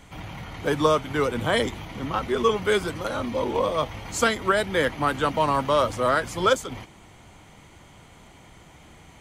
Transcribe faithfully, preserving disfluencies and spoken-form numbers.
they'd love to do it. And hey, there might be a little visit. A little uh, Saint Redneck might jump on our bus, all right? So listen,